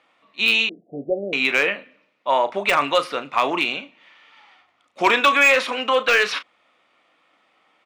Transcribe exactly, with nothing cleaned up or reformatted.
이 개정의 일을 어, 보게 한 것은 바울이 고린도 교회의 성도들